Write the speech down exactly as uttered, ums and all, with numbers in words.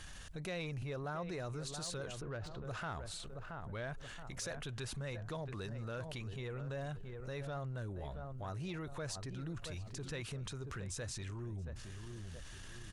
Again, he allowed the others to search the rest of the house, where, except a dismayed goblin lurking here and there, they found no one, while he requested Looty to take him to the princess's room.